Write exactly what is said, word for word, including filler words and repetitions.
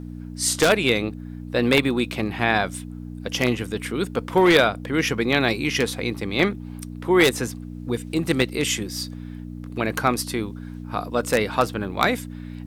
studying, then maybe we can have a change of the truth. But Puria, Pirusha B'Inyana Ishus Ha'intimim, Puria, it says with intimate issues when it comes to, uh, let's say, husband and wife.